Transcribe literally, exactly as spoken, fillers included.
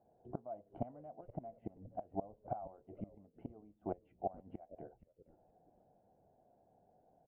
It provides camera network connection as well as power if using a P O E switch or injector.